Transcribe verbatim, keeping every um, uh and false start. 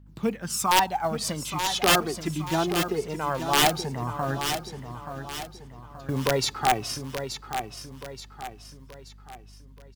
put aside our sin, to starve it, to be done with it in our lives and our hearts, to embrace Christ, to embrace Christ, to embrace Christ, to embrace Christ.